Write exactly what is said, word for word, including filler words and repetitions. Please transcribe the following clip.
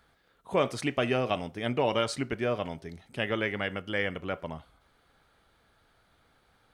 Skönt att slippa göra någonting. En dag där jag sluppit göra någonting kan jag gå och lägga mig med ett leende på läpparna.